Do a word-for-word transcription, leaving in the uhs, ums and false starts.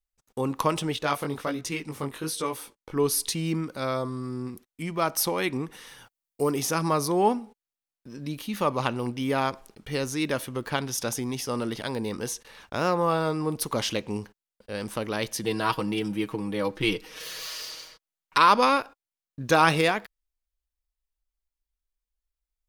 und konnte mich da von den Qualitäten von Christoph plus Team ähm, überzeugen. Und ich sag mal so, die Kieferbehandlung, die ja per se dafür bekannt ist, dass sie nicht sonderlich angenehm ist, aber nur ein Zuckerschlecken äh, im Vergleich zu den Nach- und Nebenwirkungen der O P. Aber daher